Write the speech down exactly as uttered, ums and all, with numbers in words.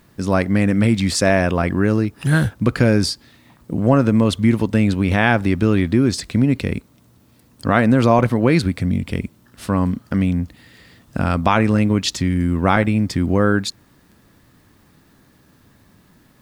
is like, man, it made you sad. Like, really? Yeah. Because one of the most beautiful things we have the ability to do is to communicate, right? And there's all different ways we communicate, from, I mean, uh, body language to writing to words.